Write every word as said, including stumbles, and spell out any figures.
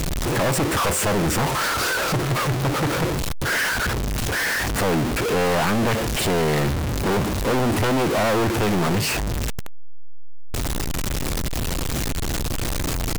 انت عايزك تخسرني صح؟ طيب آه عندك آه قولهم تاني. اه قول تاني معلش.